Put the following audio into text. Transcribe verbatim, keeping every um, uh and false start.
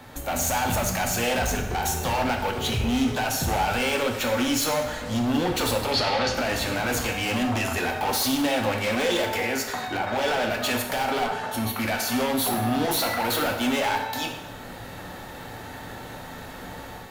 Estas salsas caseras, el pastor, la cochinita, suadero, chorizo y muchos otros sabores tradicionales que vienen desde la cocina de Doña Evelia, que es la abuela de la chef Carla, su inspiración, su musa, por eso la tiene aquí